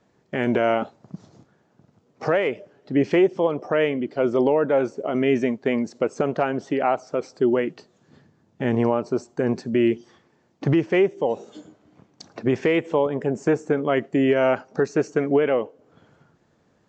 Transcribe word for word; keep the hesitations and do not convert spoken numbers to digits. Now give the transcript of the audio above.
And uh, pray, to be faithful in praying, because the Lord does amazing things, but sometimes he asks us to wait. And he wants us then to be to be faithful, to be faithful and consistent like the uh, persistent widow.